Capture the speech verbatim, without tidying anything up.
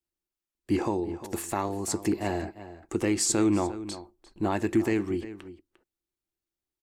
Behold the fowls of the air, for they sow not, neither do they reap,